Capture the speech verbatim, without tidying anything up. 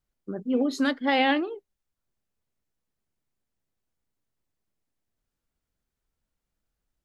ما فيهوش نكهة يعني.